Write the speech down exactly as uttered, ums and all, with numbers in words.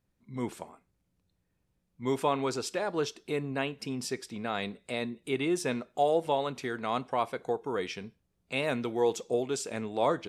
MUFON. MUFON was established in nineteen sixty-nine, and it is an all-volunteer nonprofit corporation and the world's oldest and largest